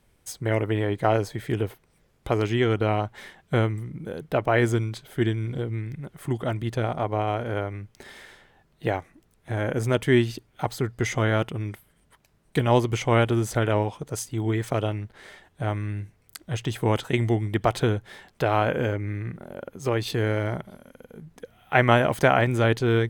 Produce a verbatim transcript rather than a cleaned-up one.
es mehr oder weniger egal ist, wie viele Passagiere da ähm, dabei sind für den ähm, Fluganbieter, aber ähm, ja, äh, es ist natürlich absolut bescheuert und genauso bescheuert ist es halt auch, dass die UEFA dann ähm, Stichwort Regenbogendebatte da ähm, solche einmal auf der einen Seite